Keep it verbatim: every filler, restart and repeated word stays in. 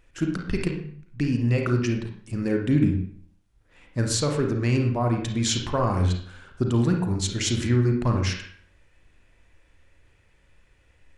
Should the picket be negligent in their duty and suffer the main body to be surprised, the delinquents are severely punished.